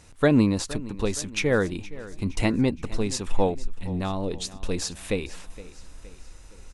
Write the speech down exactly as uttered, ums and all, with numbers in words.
Friendliness took the place of charity, contentment the place of hope, and knowledge the place of faith.